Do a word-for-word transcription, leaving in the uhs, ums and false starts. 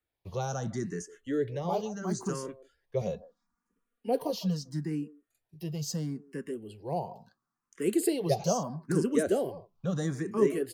I'm glad I did this. You're acknowledging my, that it was question, dumb. Go ahead. My question is, did they did they say that it was wrong? They could say it was yes. dumb because no, it was yes. dumb. No, they they, okay.